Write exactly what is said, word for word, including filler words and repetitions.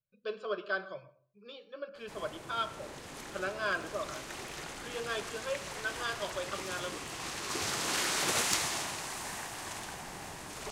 เป็นสวัสดิการของนี่นี่มันคือสวัสดิภาพของพนักงานหรือเปล่าครับคือยังไงคือให้พนักงานออกไปทำงานแล้ว